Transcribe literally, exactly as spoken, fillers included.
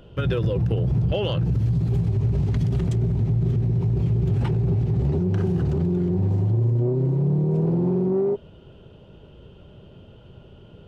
I'm gonna do a low pull. Hold on.